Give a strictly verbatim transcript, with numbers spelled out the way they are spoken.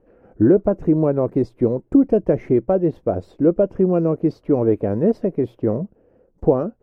Le patrimoine en question, tout attaché, pas d'espace, le patrimoine en question avec un S à question, point,